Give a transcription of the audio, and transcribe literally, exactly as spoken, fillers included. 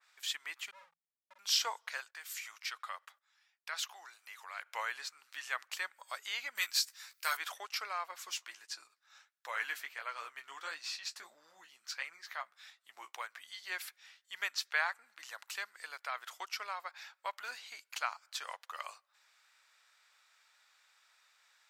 F C Midtjylland, den såkaldte Future Cup. Der skulle Nikolaj Bøjlesen, William Klem og ikke mindst David Rucholava få spilletid. Bøjle fik allerede minutter i sidste uge i en træningskamp imod Brøndby I F, imens hverken William Klem eller David Rucholava var blevet helt klar til opgøret.